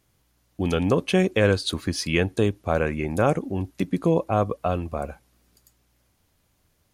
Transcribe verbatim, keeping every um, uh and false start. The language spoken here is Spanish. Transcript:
Una noche era suficiente para llenar un típico ab anbar.